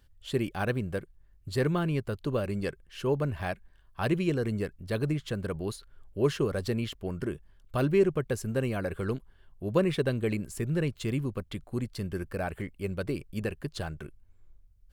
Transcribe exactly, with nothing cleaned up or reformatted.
ஸ்ரீ அரவிந்தர், ஜெர்மானிய தத்துவ அறிஞர் ஷோபன்ஹேர், அறிவியலறிஞர் ஜகதீஷ் சந்திர போஸ், ஓஷோ ரஜனீஷ் போன்று பல்வேறுபட்ட சிந்தனையாளர்களும் உபநிஷதங்களின் சிந்தனைச் செறிவு பற்றிக் கூறிச் சென்றிருக்கிறார்கள் என்பதே இதற்குச் சான்று.